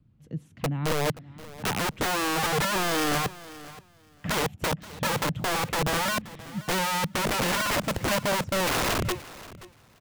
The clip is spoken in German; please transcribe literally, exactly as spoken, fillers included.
ist, keine Ahnung, Auto, Kfz, Mechatronik,